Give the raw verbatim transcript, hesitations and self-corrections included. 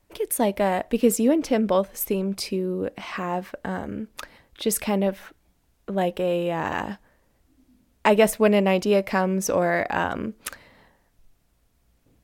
I think it's like a, because you and Tim both seem to have um, just kind of like a, uh, I guess when an idea comes or um,